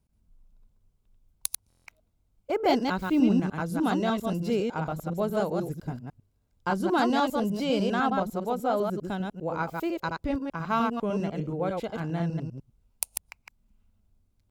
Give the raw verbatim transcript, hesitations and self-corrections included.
Eben afimu na Azuma Nelson J abasaboza ozikana. Azuma Nelson J na abasaboza ozikana wa afi apem aha krona eduwache ananu.